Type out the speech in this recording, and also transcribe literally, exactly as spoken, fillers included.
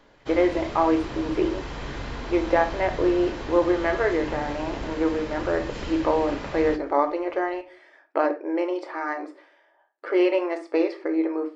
It isn't always easy. You definitely will remember your journey, and you'll remember the people and players involved in your journey, but many times creating a space for you to move